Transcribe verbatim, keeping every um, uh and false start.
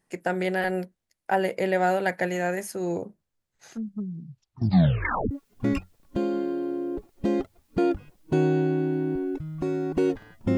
que también han ale- elevado la calidad de su... Ujú.